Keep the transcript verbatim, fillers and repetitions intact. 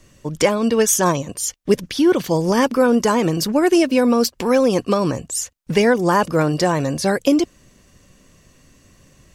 down to a science with beautiful lab-grown diamonds worthy of your most brilliant moments. Their lab-grown diamonds are independent.